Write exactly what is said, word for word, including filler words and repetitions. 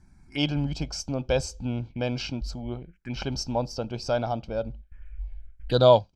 edelmütigsten und besten Menschen zu den schlimmsten Monstern durch seine Hand werden. Genau.